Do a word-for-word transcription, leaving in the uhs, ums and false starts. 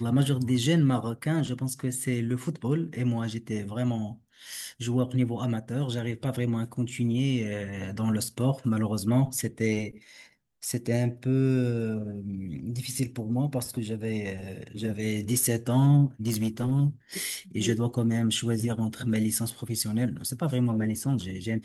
La majorité des jeunes Marocains, je pense que c'est le football. Et moi, j'étais vraiment joueur au niveau amateur. J'arrive pas vraiment à continuer euh, dans le sport, malheureusement. C'était, c'était un peu euh, difficile pour moi parce que j'avais, euh, j'avais dix-sept ans, dix-huit ans, et je dois quand même choisir entre ma licence professionnelle. C'est pas vraiment ma licence, j'ai, j'ai un